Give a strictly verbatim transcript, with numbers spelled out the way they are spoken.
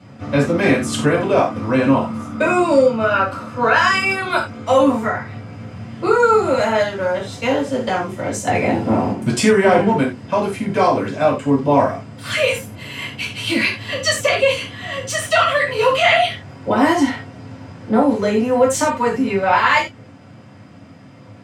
as the man scrambled up and ran off. Boom! Crime over. Ooh, I just gotta sit down for a second. Oh. The teary-eyed woman held a few dollars out toward Laura. Please, here, just take it. Just don't hurt me, okay? What? No, lady, what's up with you? I...